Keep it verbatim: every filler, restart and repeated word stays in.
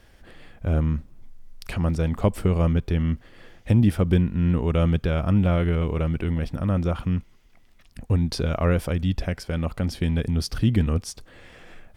ähm, kann man seinen Kopfhörer mit dem Handy verbinden oder mit der Anlage oder mit irgendwelchen anderen Sachen. Und äh, R F I D-Tags werden auch ganz viel in der Industrie genutzt.